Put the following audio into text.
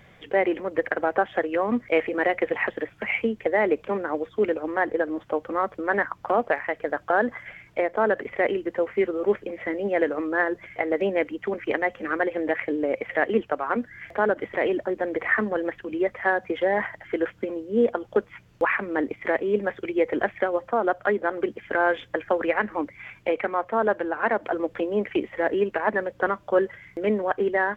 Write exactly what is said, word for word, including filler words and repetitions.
إجباري لمدة أربعة عشر يوم في مراكز الحجر الصحي. كذلك يمنع وصول العمال إلى المستوطنات منع قاطع، هكذا قال. طالب إسرائيل بتوفير ظروف إنسانية للعمال الذين يبيتون في أماكن عملهم داخل إسرائيل. طبعا طالب إسرائيل أيضا بتحمل مسؤوليتها تجاه فلسطينيي القدس، وحمل إسرائيل مسؤولية الأسرى، وطالب أيضا بالإفراج الفوري عنهم. كما طالب العرب المقيمين في إسرائيل بعدم التنقل من وإلى